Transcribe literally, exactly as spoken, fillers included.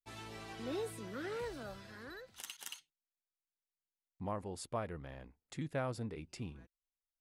Miz Marvel, huh? Marvel Spider-Man, two thousand eighteen.